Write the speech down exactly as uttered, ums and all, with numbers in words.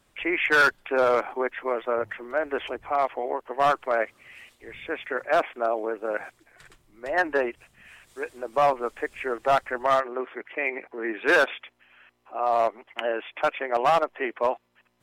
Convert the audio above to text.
T-shirt, uh, which was a tremendously powerful work of art by your sister Ethna, with a mandate written above the picture of Doctor Martin Luther King, resist, um, is touching a lot of people.